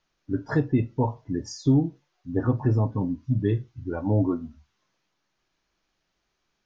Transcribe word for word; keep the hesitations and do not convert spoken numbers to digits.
Le traité porte les sceaux des représentants du Tibet et de la Mongolie.